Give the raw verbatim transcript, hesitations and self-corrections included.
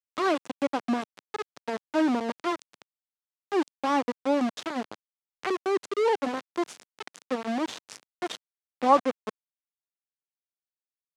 I to give up my comfortable home in the house, I to buy a warm chair, and go to live in that disgusting, wishy-washy dog